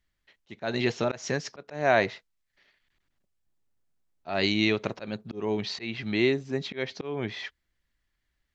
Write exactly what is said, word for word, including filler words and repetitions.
Que cada injeção era cento e cinquenta reais. Aí o tratamento durou uns seis meses, a gente gastou uns